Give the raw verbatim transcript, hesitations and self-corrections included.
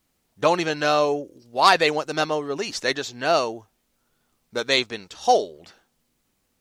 don't even know why they want the memo released. They just know that they've been told